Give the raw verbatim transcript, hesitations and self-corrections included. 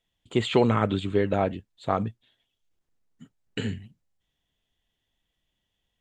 questionados de verdade, sabe?